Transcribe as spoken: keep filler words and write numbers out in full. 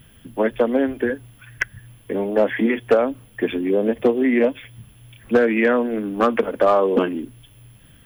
supuestamente en una fiesta que se dio en estos días le habían maltratado y